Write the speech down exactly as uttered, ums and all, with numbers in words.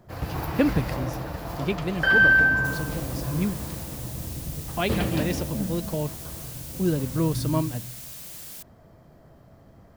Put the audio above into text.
Kæmpe krise. De kan ikke vinde en fodboldkamp, så de kan deres liv. Og ikke engang med det, så får vi røde kort ud af det blå, som om at